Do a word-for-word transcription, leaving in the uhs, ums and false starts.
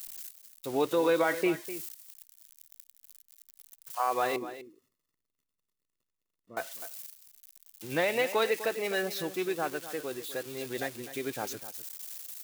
तो वो तो हो गई बाटी। हाँ भाई, नहीं नहीं कोई दिक्कत नहीं, मैं सूखी भी खा सकते, कोई दिक्कत नहीं, बिना घी के भी खा सकते।